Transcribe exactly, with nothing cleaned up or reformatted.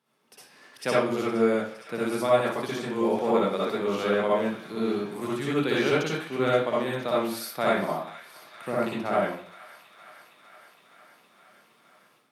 Chciałbym, żeby te wyzwania faktycznie były oporem, dlatego że ja pamię... wróciły tutaj rzeczy, które pamiętam z Time'a, Cracking Time.